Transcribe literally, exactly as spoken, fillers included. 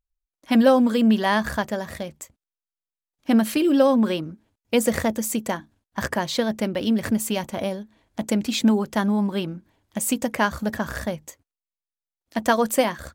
הם לא אומרים מילה אחת על החטא. הם אפילו לא אומרים, איזה חטא עשית, אך כאשר אתם באים לכנסיית האל, אתם תשמעו אותנו אומרים, עשית כך וכך חטא. אתה רוצח,